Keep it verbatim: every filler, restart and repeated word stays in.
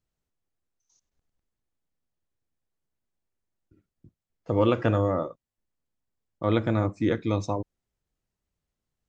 طب اقول لك انا اقول لك انا في اكله صعبه.